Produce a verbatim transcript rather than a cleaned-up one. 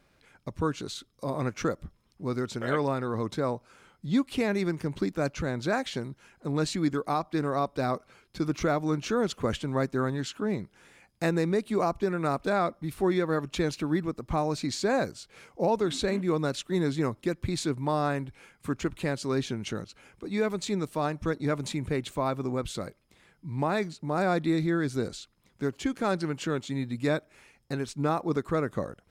a purchase on a trip, whether it's an right. airline or a hotel, you can't even complete that transaction unless you either opt in or opt out to the travel insurance question right there on your screen. And they make you opt in and opt out before you ever have a chance to read what the policy says. All they're saying to you on that screen is, you know, get peace of mind for trip cancellation insurance. But you haven't seen the fine print. You haven't seen page five of the website. My my idea here is this. There are two kinds of insurance you need to get, and it's not with a credit card.